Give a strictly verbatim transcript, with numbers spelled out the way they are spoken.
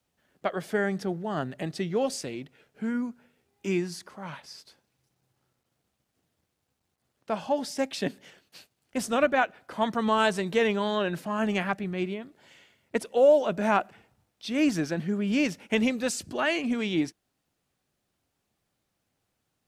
but referring to one, and to your seed, who is Christ. The whole section, it's not about compromise and getting on and finding a happy medium. It's all about Jesus and who he is, and him displaying who he is.